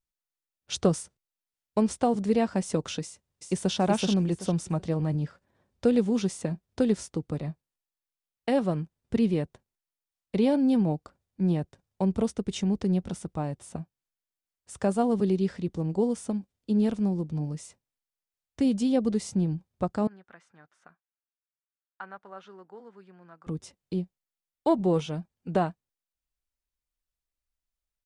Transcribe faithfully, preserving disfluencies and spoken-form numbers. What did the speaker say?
Что-с? Он встал в дверях, осекшись, и с ошарашенным лицом смотрел на них, то ли в ужасе, то ли в ступоре. «Эван, привет!» Риан не мог, нет, он просто почему-то не просыпается. Сказала Валерий хриплым голосом и нервно улыбнулась. «Ты иди, я буду с ним, пока он не проснется». Она положила голову ему на грудь и... «О боже, да!»